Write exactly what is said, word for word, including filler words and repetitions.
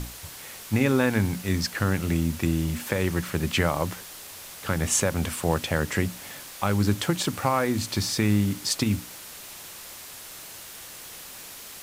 Neil Lennon is currently the favourite for the job, kind of seven to four territory. I was a touch surprised to see Steve